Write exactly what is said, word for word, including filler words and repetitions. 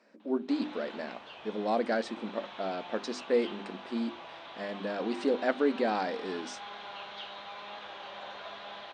we're deep right now. We have a lot of guys who can uh, participate and compete, and uh, we feel every guy is